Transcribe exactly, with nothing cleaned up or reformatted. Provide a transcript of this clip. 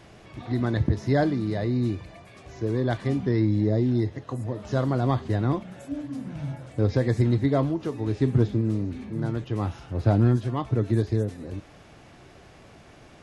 clima en especial, y ahí se ve la gente y ahí es como se arma la magia, ¿no? O sea que significa mucho porque siempre es un, una noche más, o sea, no una noche más, pero quiero decir...